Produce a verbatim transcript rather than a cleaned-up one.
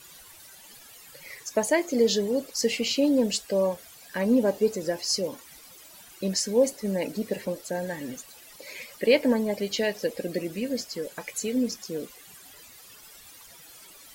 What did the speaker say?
Спасатели живут с ощущением, что они в ответе за все. Им свойственна гиперфункциональность. При этом они отличаются трудолюбивостью, активностью